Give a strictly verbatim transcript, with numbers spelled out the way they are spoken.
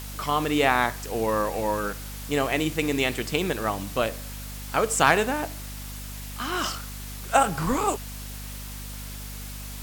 comedy act or or you know anything in the entertainment realm. But outside of that, ah, uh, gross.